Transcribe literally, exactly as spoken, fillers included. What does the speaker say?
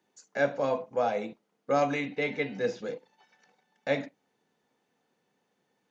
f of y, probably take it this way. X,